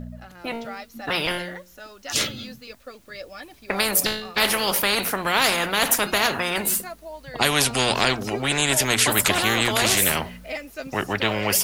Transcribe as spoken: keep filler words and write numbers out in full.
uh, drive set up there. So definitely use the appropriate one if you want. It means no gradual fade from Brian. That's what that means. I was well. I we needed to make sure we could hear you because you know we're we're dealing with